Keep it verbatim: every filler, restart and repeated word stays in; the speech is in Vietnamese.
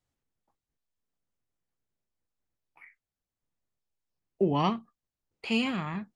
Ủa, thế hả?